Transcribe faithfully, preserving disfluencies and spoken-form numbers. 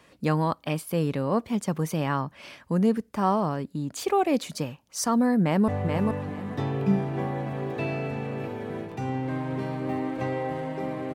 영어 에세이로 펼쳐보세요. 오늘부터 이 칠월의 주제, Summer Memory, Memory,